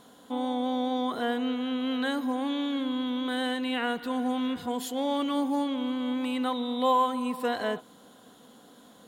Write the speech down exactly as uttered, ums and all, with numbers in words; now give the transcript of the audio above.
أنهم مانعتهم حصونهم من الله فأتوا